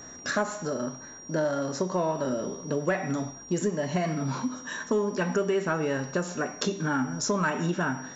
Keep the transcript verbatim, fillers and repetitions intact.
cast the the so-called the the web, you know, using the hand, you know. So younger days ah, we are just like kid lah, so naive ah.